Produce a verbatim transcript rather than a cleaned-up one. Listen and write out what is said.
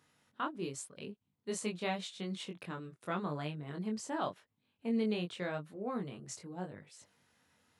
Obviously, the suggestion should come from a layman himself, in the nature of warnings to others.